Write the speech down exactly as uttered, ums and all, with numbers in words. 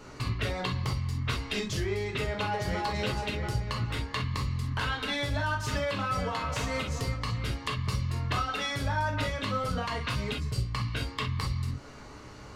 Them, the tree, them a dread it. And the lads, them a wax it. Babylon, them no like it.